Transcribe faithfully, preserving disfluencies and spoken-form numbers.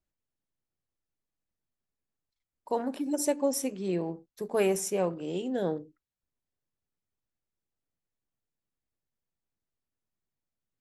Como que você conseguiu? Tu conhecia alguém? Não.